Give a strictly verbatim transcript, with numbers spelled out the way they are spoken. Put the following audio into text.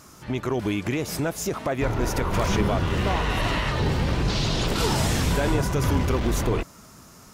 Микробы и грязь на всех поверхностях вашей ванны. Доместос ультрагустой.